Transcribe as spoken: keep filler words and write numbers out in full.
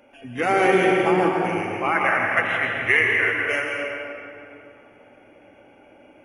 جاي طالع ماشي الجيش عندك